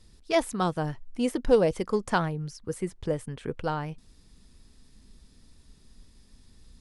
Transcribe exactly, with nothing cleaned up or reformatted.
"Yes, mother, these are poetical times," was his pleasant reply.